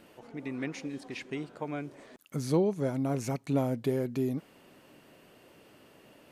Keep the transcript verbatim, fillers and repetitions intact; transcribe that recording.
Auch mit den Menschen ins Gespräch kommen. So Werner Sattler, der den